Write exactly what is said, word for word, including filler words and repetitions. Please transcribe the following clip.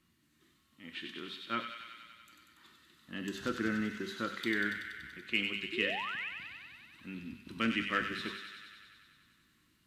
Actually goes up, and I just hook it underneath this hook here that came with the kit, and the bungee part just hooks